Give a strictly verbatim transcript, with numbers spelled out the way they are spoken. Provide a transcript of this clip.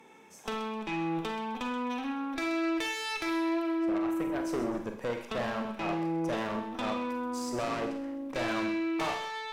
I think that's all with the pick. Down, up, down, up, slide, down, up,